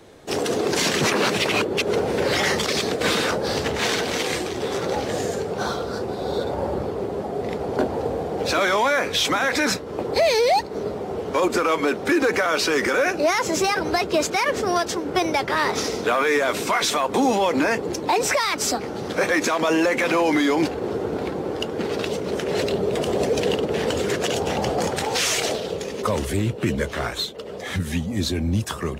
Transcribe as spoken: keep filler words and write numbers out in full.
Zo, jongen, smaakt het? Mm-hmm. Boterham met pindakaas zeker, hè? Ja, ze zeggen dat je sterk van wordt van pindakaas. Dan wil jij vast wel boer worden, hè? En schaatsen. Eet allemaal lekker door me, jong. Calvé pindakaas. Wie is er niet groot